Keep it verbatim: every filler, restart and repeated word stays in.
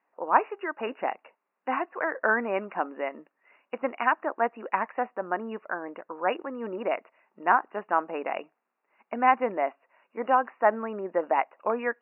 Why should your paycheck? That's where EarnIn comes in. It's an app that lets you access the money you've earned right when you need it, not just on payday. Imagine this. Your dog suddenly needs a vet, or your